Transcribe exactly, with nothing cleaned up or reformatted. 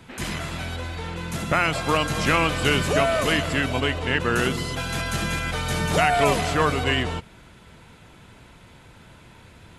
Pass from Jones is complete to Malik Neighbors. Tackled short of the